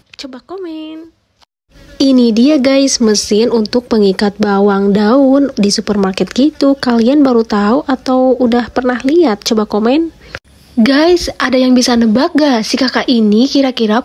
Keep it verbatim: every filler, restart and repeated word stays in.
Coba komen. Ini dia guys, mesin untuk pengikat bawang daun di supermarket gitu. Kalian baru tahu atau udah pernah lihat? Coba komen. Guys, ada yang bisa nebak gak si kakak ini kira-kira